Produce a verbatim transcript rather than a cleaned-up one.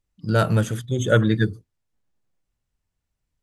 لا، ما شفتوش قبل كده.